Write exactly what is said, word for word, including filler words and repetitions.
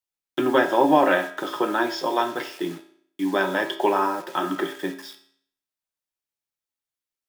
Yn weddol fore cychwynnais o Lanfyllin i weled gwlad Ann Griffiths.